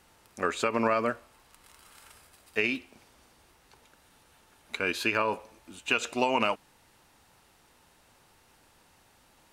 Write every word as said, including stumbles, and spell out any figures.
or seven rather, eight. Okay, see how it's just glowing out.